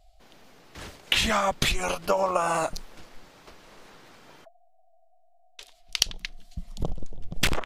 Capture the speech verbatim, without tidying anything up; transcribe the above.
Ja pierdolę!